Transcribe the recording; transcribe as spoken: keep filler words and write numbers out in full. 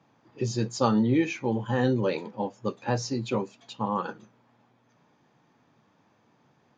is its unusual handling of the passage of time.